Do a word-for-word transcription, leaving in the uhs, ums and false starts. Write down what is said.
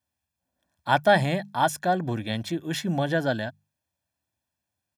आतां हें आजकाल भुरग्यांची अशी मजा जाल्या